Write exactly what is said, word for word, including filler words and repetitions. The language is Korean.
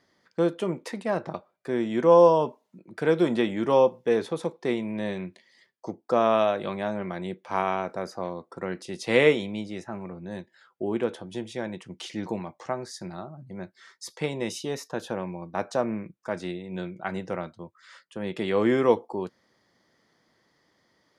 그 좀 특이하다. 그 유럽 그래도 인제 유럽에 소속돼 있는 국가 영향을 많이 받아서 그럴지 제 이미지상으로는 오히려 점심시간이 좀 길고 막 프랑스나 아니면 스페인의 시에스타처럼 뭐 낮잠까지는 아니더라도 좀 이렇게 여유롭고